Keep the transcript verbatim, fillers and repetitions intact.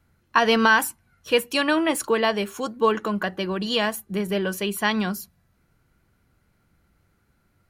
Además, gestiona una escuela de fútbol con categorías desde los seis años.